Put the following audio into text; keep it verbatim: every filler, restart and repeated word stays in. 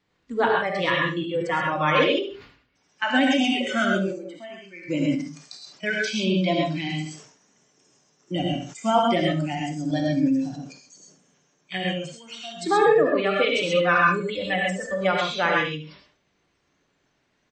သူကအမတ်တရားအရေးပြောကြားသွားပါတယ်။ I'd like to name the column with twenty-three women, thirteen Democrats, no, twelve Democrats and eleven Republicans. ကျမတို့တို့ကိုရောက်တဲ့အချိန်တုန်းကအမျိုးသမီးအမတ်twenty-threeယောက်ရှိပါတယ်